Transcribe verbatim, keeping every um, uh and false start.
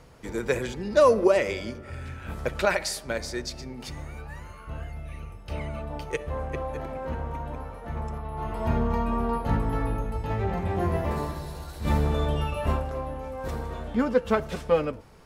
There's no way a Klax message can... You're the type to burn a